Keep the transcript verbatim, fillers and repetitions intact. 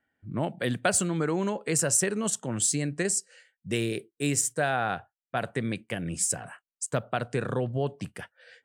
¿no? El paso número uno es hacernos conscientes de esta parte mecanizada, esta parte robótica.